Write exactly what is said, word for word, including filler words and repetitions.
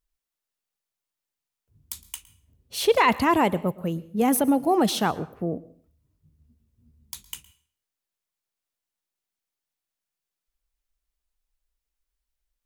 Shida a tara da bakwai ya zama goma sha uku.